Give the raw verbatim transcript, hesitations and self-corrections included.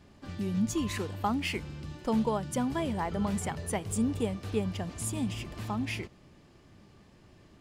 云技术的方式，通过将未来的梦想在今天变成现实的方式。